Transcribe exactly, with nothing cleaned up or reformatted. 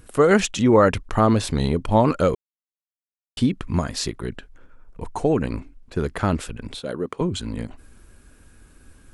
First, you are to promise me upon oath, keep my secret, according to the confidence I repose in you.